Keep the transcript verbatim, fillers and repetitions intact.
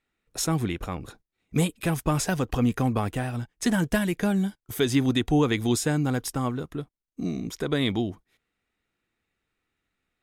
sans vous les prendre. Mais quand vous pensez à votre premier compte bancaire, tu sais, dans le temps à l'école, là, vous faisiez vos dépôts avec vos scènes dans la petite enveloppe. Là. Hum, c'était bien beau.